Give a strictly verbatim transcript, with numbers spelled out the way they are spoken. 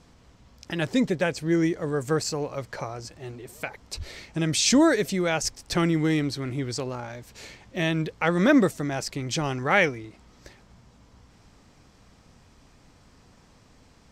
And I think that that's really a reversal of cause and effect. And I'm sure if you asked Tony Williams when he was alive, and I remember from asking John Riley,